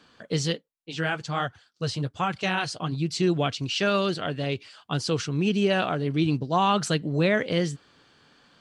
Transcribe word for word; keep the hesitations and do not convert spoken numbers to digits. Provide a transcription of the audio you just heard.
Is it, is your avatar listening to podcasts on YouTube, watching shows? Are they on social media? Are they reading blogs? Like, where is